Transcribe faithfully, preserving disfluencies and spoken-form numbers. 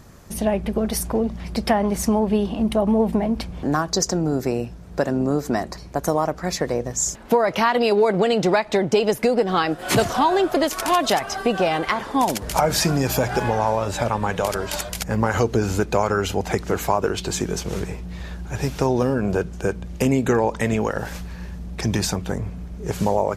Right to go to school, to turn this movie into a movement. Not just a movie, but a movement. That's a lot of pressure, Davis. For Academy Award-winning director Davis Guggenheim, the calling for this project began at home. I've seen the effect that Malala has had on my daughters, and my hope is that daughters will take their fathers to see this movie. I think they'll learn that, that any girl anywhere can do something if Malala